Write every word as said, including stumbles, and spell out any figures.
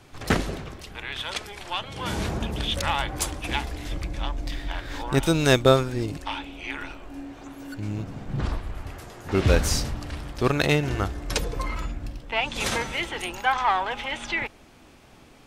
Mě to nebaví. Hm. Blbec. Turn in. Thank you for visiting the Hall of History.